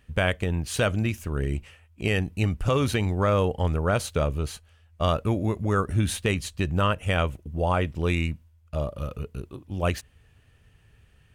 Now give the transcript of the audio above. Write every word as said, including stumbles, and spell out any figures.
back in seventy-three in imposing Roe on the rest of us, uh, where whose states did not have widely uh, uh, like.